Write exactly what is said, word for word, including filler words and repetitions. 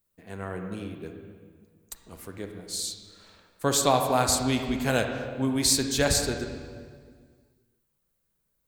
and are in need of forgiveness. First off, last week we kind of we, we suggested